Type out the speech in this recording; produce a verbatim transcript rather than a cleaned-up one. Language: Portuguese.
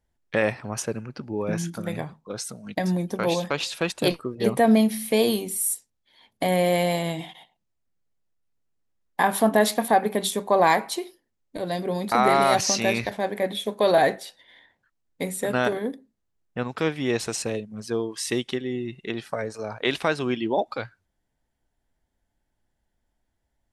É, é uma série muito boa essa Muito também. legal. Gosto É muito. muito Faz, boa. faz, faz tempo Ele, que eu vi ele ela. também fez é, A Fantástica Fábrica de Chocolate. Eu lembro muito dele em Ah, A sim. Fantástica Fábrica de Chocolate. Esse Na, ator. eu nunca vi essa série, mas eu sei que ele, ele faz lá. Ele faz o Willy Wonka?